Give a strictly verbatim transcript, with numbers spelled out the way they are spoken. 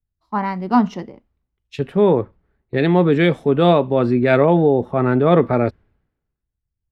خوانندگان شده. چطور؟ یعنی ما به جای خدا بازیگرا و خواننده ها رو پرست